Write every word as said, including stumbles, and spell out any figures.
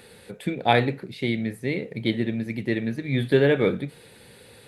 Tüm aylık şeyimizi, gelirimizi, giderimizi bir yüzdelere böldük.